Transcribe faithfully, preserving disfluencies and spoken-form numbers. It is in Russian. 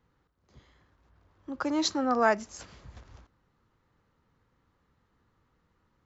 ну конечно наладиться